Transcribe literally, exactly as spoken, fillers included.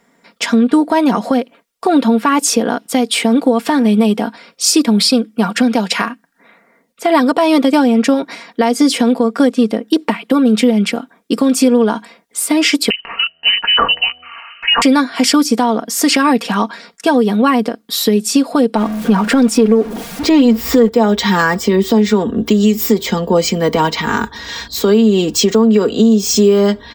成都观鸟会共同发起了在全国范围内的系统性鸟状调查。在两个半月的调研中，来自全国各地的一百多名志愿者一共记录了三十九，同时呢还收集到了四十二条调研外的随机汇报鸟状记录。这一次调查其实算是我们第一次全国性的调查，所以其中有一些